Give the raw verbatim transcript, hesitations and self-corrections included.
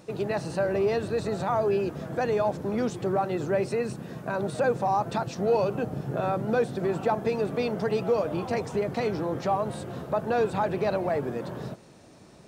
I think he necessarily is. This is how he very often used to run his races, and so far, touch wood, uh, most of his jumping has been pretty good. He takes the occasional chance, but knows how to get away with it.